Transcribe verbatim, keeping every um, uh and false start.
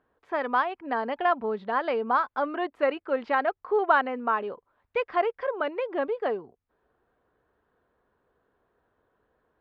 સરમાં એક નાનકડા ભોજનાલયમાં અમૃતસરી કુલચાનો ખૂબ આનંદ માણ્યો. તે ખરેખર મનને ગમી ગયું.